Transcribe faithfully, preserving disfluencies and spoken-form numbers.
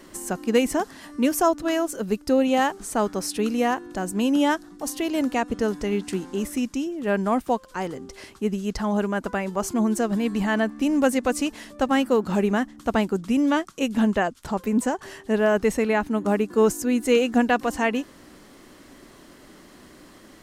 सकिँदैछ। New south Wales, Victoria, south Australia, Tasmania, Australian capital territory ACT र Norfolk island यदि यी ठाउँहरूमा तपाईँ बस्नुहुन्छ भने बिहान तीन बजेपछि तपाईँको घडीमा तपाईँको दिनमा एक घण्टा थपिन्छ र त्यसैले आफ्नो घडीको सुई चाहिँ एक घण्टा पछाडि